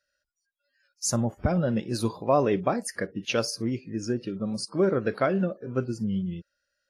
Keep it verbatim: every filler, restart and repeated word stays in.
Самовпевнений і зухвалий батька під час своїх візитів до Москви радикально видозмінюється.